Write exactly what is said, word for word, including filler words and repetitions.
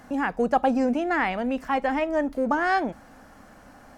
นี่หากูจะไปยืมที่ไหนมันมีใครจะให้เงินกูบ้าง